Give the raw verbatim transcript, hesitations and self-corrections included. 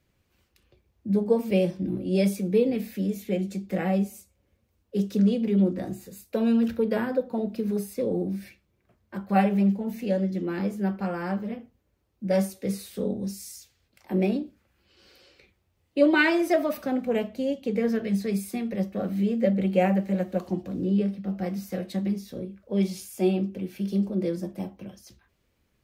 do governo. E esse benefício, ele te traz equilíbrio e mudanças. Tome muito cuidado com o que você ouve. Aquário vem confiando demais na palavra das pessoas. Amém? E o mais, eu vou ficando por aqui. Que Deus abençoe sempre a tua vida. Obrigada pela tua companhia. Que Papai do Céu te abençoe. Hoje, sempre. Fiquem com Deus. Até a próxima.